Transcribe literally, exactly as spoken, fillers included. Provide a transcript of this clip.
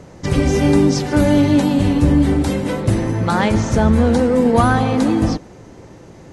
In spring, my summer wine is